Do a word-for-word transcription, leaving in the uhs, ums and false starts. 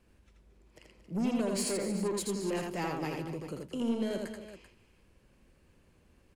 We know certain books was left out, like the book of Enoch,